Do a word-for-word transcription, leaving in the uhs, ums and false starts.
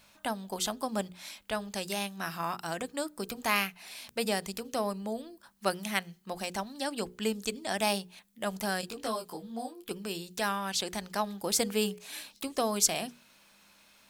trong cuộc sống của mình trong thời gian mà họ ở đất nước của chúng ta. Bây giờ thì chúng tôi muốn vận hành một hệ thống giáo dục liêm chính ở đây. Đồng thời chúng tôi cũng muốn chuẩn bị cho sự thành công của sinh viên. Chúng tôi sẽ